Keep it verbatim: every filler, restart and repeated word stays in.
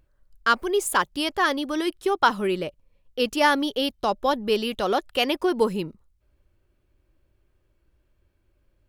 আপুনি ছাতি এটা আনিবলৈ কিয় পাহৰিলে? এতিয়া আমি এই তপত বেলিৰ তলত কেনেকৈ বহিম?